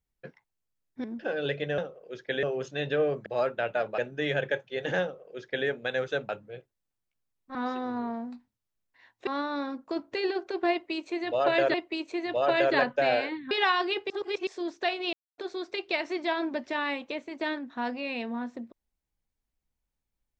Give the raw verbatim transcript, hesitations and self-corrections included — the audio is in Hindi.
हम्म। लेकिन उसके लिए उसने जो बहुत डांटा, गंदी हरकत की ना, उसके लिए मैंने उसे बाद में हाँ हाँ, कुत्ते लोग तो भाई पीछे जब बहुत पड़ डर जाए पीछे जब बहुत पड़ डर लगता जाते है। हैं, फिर आगे पीछे तो कुछ सोचता ही नहीं, तो सोचते कैसे जान बचाए, कैसे जान भागे वहां से।